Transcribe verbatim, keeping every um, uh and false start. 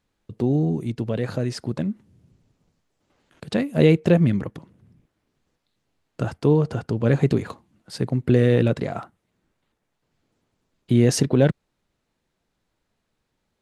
tú y tu pareja discuten, ¿cachai? Ahí hay tres miembros, po. Estás tú, estás tu pareja y tu hijo. Se cumple la triada. Y es circular